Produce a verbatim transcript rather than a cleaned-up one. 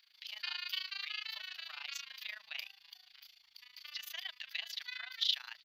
pin on eight three over the rise in the fairway. To set up the best approach shot,